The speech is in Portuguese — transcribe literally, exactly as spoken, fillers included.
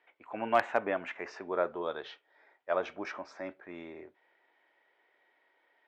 E como nós sabemos que as seguradoras, elas buscam sempre